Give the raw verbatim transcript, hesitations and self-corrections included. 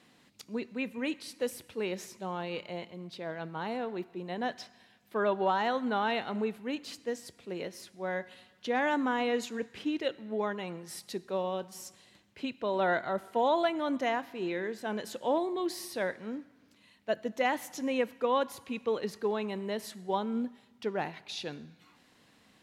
we, we've reached this place now in Jeremiah. We've been in it for a while now, and we've reached this place where Jeremiah's repeated warnings to God's people are, are falling on deaf ears, and it's almost certain that the destiny of God's people is going in this one direction.